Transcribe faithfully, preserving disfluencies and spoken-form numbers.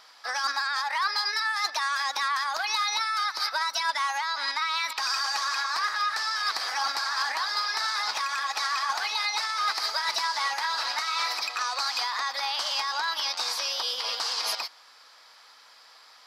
Roma, Roma, ma, Gaga, ooh la la, what's your bad romance, Bara? Roma, Roma, ma, Gaga, ooh la la, what's your bad romance? I want you ugly, I want you disease.